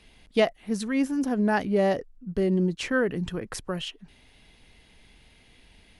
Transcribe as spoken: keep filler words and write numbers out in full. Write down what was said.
yet his reasons have not yet been matured into expression.